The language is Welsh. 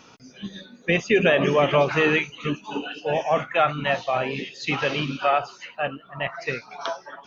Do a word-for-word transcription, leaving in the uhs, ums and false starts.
Beth yw'r enw a roddir grŵp o organebau sydd yn un fath yn enetig?